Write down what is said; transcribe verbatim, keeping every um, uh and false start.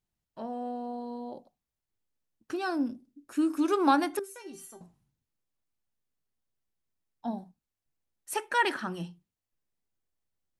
어, 그냥 그 그룹만의 특색이 있어. 어, 색깔이 강해.